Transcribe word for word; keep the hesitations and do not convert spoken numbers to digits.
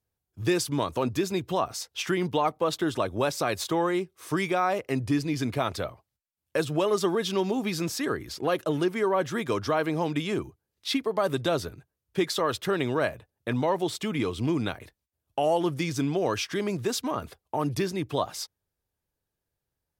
This month on Disney Plus, stream blockbusters like West Side Story, Free Guy, and Disney's Encanto, as well as original movies and series like Olivia Rodrigo Driving Home to You, Cheaper by the Dozen, Pixar's Turning Red, and Marvel Studios' Moon Knight. All of these and more streaming this month on Disney Plus.